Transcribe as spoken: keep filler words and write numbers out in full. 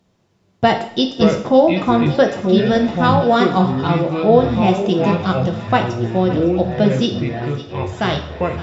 But it is cold comfort given how one of our own has taken up the fight for the opposite side.